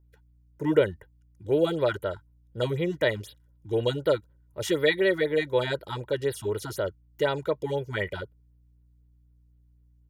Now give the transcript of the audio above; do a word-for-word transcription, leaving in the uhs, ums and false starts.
Prudent, Goan वार्ता, Navhind Times, Gomantak अशे वेगळे वेगळे गोंयांत आमकां जे सोर्स आसात ते आमकां पळोवंक मेळटात.